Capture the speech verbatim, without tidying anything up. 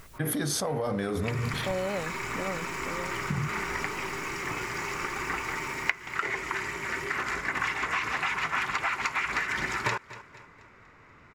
Difícil salvar mesmo, né? É, não.